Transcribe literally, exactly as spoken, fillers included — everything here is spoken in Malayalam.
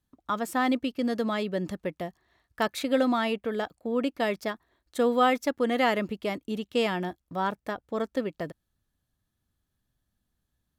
അവസാനിപ്പിക്കുന്നതുമായി ബന്ധപ്പെട്ട് കക്ഷികളുമായിട്ടുള്ള കൂടിക്കാഴ്ച ചൊവ്വാഴ്ച പുനരാരംഭിക്കാൻ ഇരിക്കെയാണ് വാർത്ത പുറത്തുവിട്ടത്